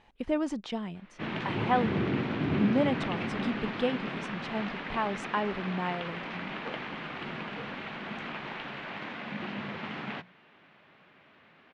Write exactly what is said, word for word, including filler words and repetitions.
If there was a giant, a hell a minotaur to keep the gate of this enchanted palace, I would annihilate him.